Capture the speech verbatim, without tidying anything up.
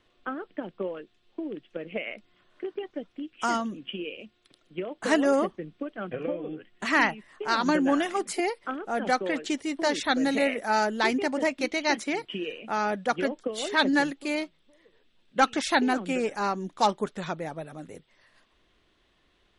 आपका call hold पर है, कृपया प्रतीक्षा कीजिए। হ্যালো, হ্যাঁ আমার মনে হচ্ছে ডক্টর চিত্রিতা সান্যালের লাইনটা বোধহয় কেটে গেছে। ডক্টর সান্যালকে ডক্টর সান্যালকে কল করতে হবে আবার আমাদের।